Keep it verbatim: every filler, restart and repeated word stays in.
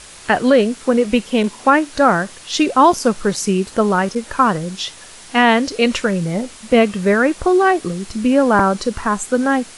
At length, when it became quite dark, she also perceived the lighted cottage, and, entering it, begged very politely to be allowed to pass the night